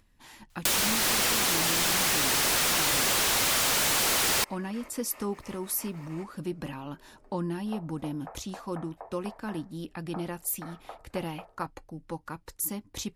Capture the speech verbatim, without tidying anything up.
A ona je cestou, kterou si Bůh vybral. Ona je bodem příchodu tolika lidí a generací, které kapku po kapce připravují